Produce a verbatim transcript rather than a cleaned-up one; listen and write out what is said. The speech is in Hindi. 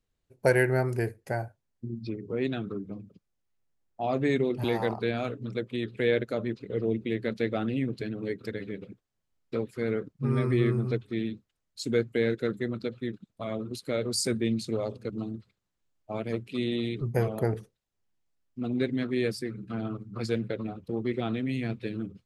परेड में हम देखते हैं। जी वही ना बोल रहा हूँ। और भी रोल प्ले करते हाँ। हैं यार, मतलब कि प्रेयर का भी रोल प्ले करते हैं, गाने ही होते हैं ना वो एक तरह के। तो फिर उनमें हम्म भी हम्म मतलब कि सुबह प्रेयर करके मतलब कि आ, उसका उससे दिन शुरुआत करना। और है कि हम्म, आ, बिल्कुल। मंदिर में भी ऐसे आ, भजन करना, तो वो भी गाने में ही आते हैं ना।